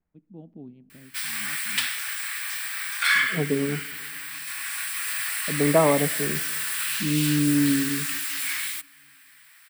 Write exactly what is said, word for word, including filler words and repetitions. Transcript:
Muito bom, pô. O gameplay é bem... É bem da hora, assim. E...